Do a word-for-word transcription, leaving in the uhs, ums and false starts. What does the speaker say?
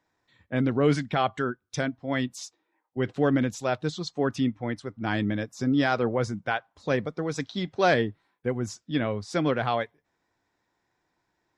And the Rosencopter, ten points with four minutes left. This was fourteen points with nine minutes. And yeah, there wasn't that play, but there was a key play that was, you know, similar to how it